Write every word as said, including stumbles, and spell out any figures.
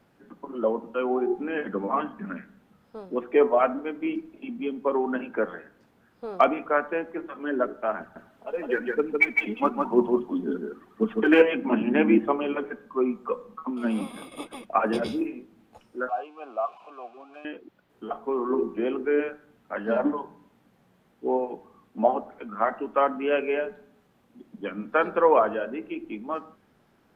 लौट गए, वो इतने एडवांस्ड हैं, उसके बाद में भी ईवीएम पर वो नहीं कर रहे। अभी कहते हैं कि समय लगता है, अरे जनतंत्र में कीमत बहुत होती है, उसके लिए एक महीने भी समय लगे कोई कम नहीं है। आजादी लड़ाई में लाखों लोगों ने, लाखों लोग जेल गए, हजारों को मौत के घाट उतार दिया गया। जनतंत्र और आजादी की कीमत